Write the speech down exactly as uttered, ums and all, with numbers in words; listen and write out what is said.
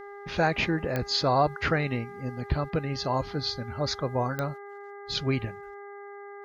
Manufactured at Saab Training in the company's office in Husqvarna, Sweden.